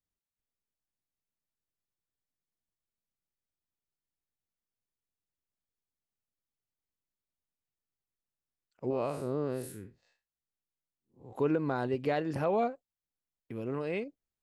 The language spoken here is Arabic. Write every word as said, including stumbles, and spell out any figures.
هو وكل ما يجي عليه الهوا يبقى لونه ايه؟